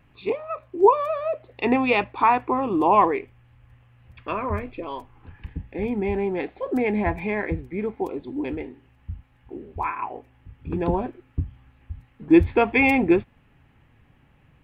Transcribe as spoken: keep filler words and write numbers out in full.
Jeff, what? And then we have Piper Laurie. All right, y'all. Amen, amen. Some men have hair as beautiful as women. Wow. You know what? Good stuff in, good